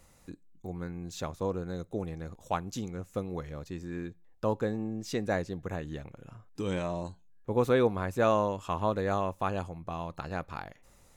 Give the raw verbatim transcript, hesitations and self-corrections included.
我们小时候的那个过年的环境跟氛围哦，其实都跟现在已经不太一样了啦。对啊，不过所以我们还是要好好的要发下红包，打下牌。